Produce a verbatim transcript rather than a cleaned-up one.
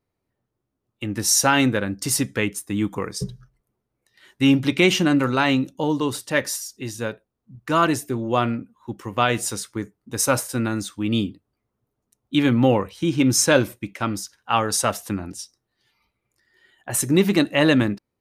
in the sign that anticipates the Eucharist. The implication underlying all those texts is that God is the one who provides us with the sustenance we need. Even more, he himself becomes our sustenance. A significant element